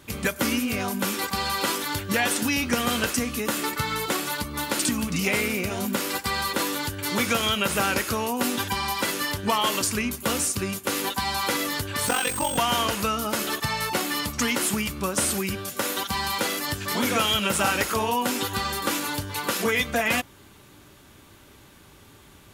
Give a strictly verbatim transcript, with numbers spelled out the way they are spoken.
The P M. Yes, we're gonna take it to the A M. We're gonna zydeco while asleep, asleep. Zydeco while the street sweepers sweep. We're gonna zydeco way past.